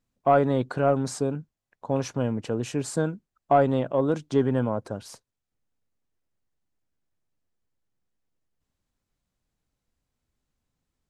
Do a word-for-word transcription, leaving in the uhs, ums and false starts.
Aynayı kırar mısın? Konuşmaya mı çalışırsın? Aynayı alır cebine mi atarsın?